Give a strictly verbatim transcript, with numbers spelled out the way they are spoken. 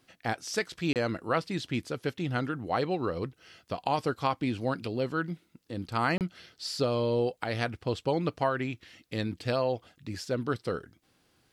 at six p.m. at Rusty's Pizza, fifteen hundred Weibel Road. The author copies weren't delivered in time, so I had to postpone the party until December third.